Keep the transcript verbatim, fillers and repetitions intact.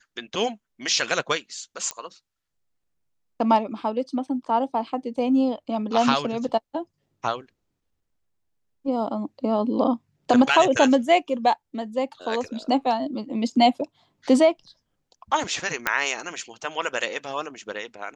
بنتهم مش شغاله كويس، بس خلاص. طب ما ما حاولتش مثلا تتعرف على حد تاني يعمل لها المشاريع حاولت بتاعتها؟ حاول يا يا الله. طب ما كانت بعد تحاول، طب ما ثلاث تذاكر بقى، ما تذاكر خلاص، مش نافع، م- مش نافع تذاكر. انا مش فارق معايا، انا مش مهتم ولا براقبها ولا مش براقبها، انا